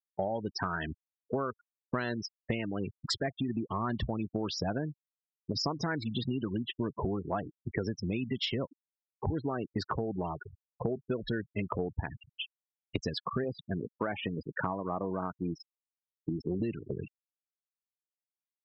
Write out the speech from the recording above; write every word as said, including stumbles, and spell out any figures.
all the time. Work, friends, family expect you to be on twenty-four seven. Well, sometimes you just need to reach for a Coors Light because it's made to chill. Coors Light is cold lager, cold filtered, and cold packaged. It's as crisp and refreshing as the Colorado Rockies. He's literally